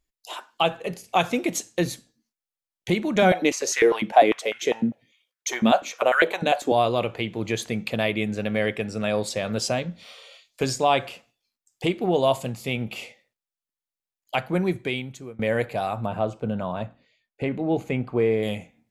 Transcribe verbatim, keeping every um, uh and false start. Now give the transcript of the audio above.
I it's, I think it's as people don't necessarily pay attention too much, and I reckon that's why a lot of people just think Canadians and Americans and they all sound the same. Because like people will often think, like when we've been to America, my husband and I, people will think we're